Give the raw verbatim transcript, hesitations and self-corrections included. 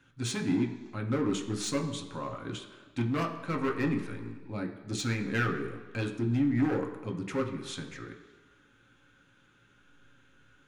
The city, I noticed with some surprise, did not cover anything like the same area as the New York of the twentieth century.